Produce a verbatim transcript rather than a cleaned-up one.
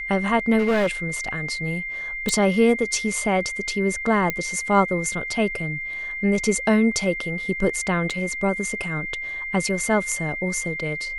I have had no word from Mister Anthony, but I hear that he said that he was glad that his father was not taken, and that his own taking he puts down to his brother's account, as yourself, sir, also did.